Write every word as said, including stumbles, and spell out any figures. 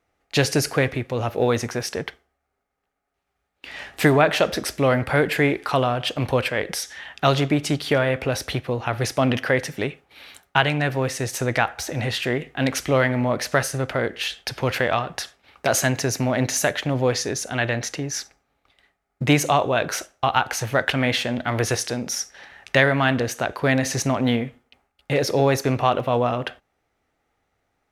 just as queer people have always existed. Through workshops exploring poetry, collage and portraits, L G B T Q I A plus people have responded creatively, adding their voices to the gaps in history and exploring a more expressive approach to portrait art that centres more intersectional voices and identities. These artworks are acts of reclamation and resistance. They remind us that queerness is not new. It has always been part of our world.